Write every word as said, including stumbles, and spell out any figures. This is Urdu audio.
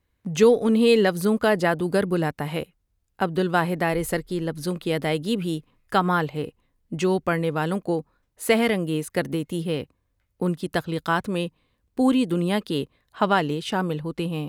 جو انہیں لفظوں کا جادوگر بلاتا ہے عبد الواحد آریسر کی لفظوں کی ادائیگی بھی کمال ہے جو پڑھنے والوں کو سحر انگیز کر دیتی ہے ان کی تخلیقات میں پوری دنیا کے حوالے شامل ہوتے ہیں ۔